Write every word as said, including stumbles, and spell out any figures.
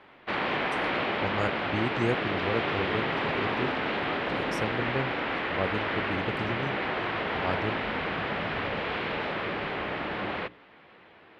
لما بيجي ياكل الولد او البنت الاتنين دول اقسم بالله، وبعدين خد بايدك اليمين، وبعدين